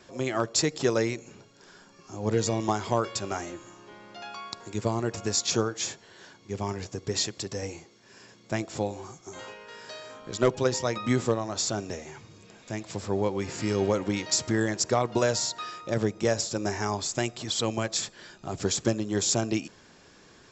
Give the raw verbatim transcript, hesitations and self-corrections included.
Let me articulate uh, what is on my heart tonight. I give honor to this church. I give honor to the bishop today. Thankful. Uh, there's no place like Buford on a Sunday. Thankful for what we feel, what we experience. God bless every guest in the house. Thank you so much uh, for spending your Sunday.